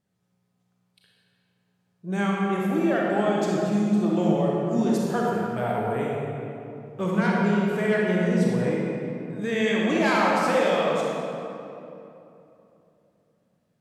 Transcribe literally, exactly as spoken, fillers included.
Now, if we are going to accuse the Lord, who is perfect, by the way, of not being fair in his way, then we ourselves